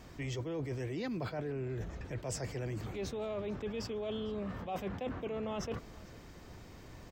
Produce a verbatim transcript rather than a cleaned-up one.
Y yo creo que deberían bajar el, el pasaje de la micro. Que suba veinte pesos igual va a afectar, pero no va a ser